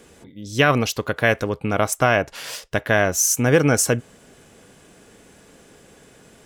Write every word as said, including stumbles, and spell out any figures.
явно, что какая-то вот нарастает такая, наверное, с